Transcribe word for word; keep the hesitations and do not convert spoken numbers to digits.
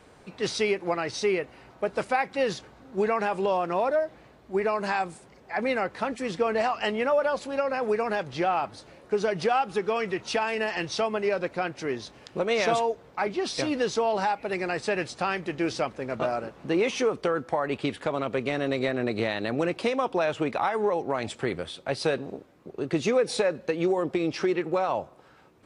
to see it when I see it. But the fact is, we don't have law and order. We don't have, I mean, our country's going to hell. And you know what else we don't have? We don't have jobs, because our jobs are going to China and so many other countries. Let me ask. So I just see yeah. this all happening, and I said it's time to do something about uh, it. The issue of third party keeps coming up again and again and again. And when it came up last week, I wrote Reince Priebus. I said, because you had said that you weren't being treated well